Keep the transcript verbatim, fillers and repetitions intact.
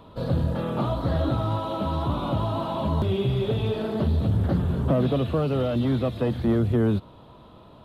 Uh, we've got a further uh, news update for you. Here's